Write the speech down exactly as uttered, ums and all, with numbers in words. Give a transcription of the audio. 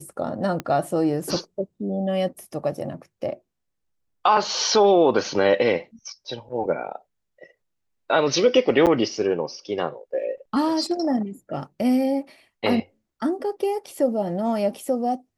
すか？なんかそういう即席のやつとかじゃなくて。あ、そうですね。ええ。そっちの方が、あの、自分結構料理するの好きなので、ああ、そうなんですか。えー、あの、ええ。あんかけ焼きそばの焼きそばっ